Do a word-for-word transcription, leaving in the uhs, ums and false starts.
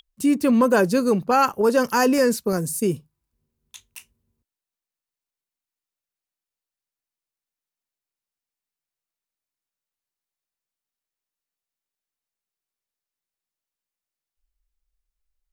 Titin Magajin Rumfa wajen Alliance Francaise.